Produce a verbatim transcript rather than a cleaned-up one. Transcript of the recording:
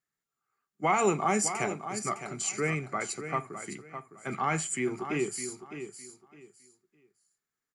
While an ice cap is not constrained by topography, an ice field is.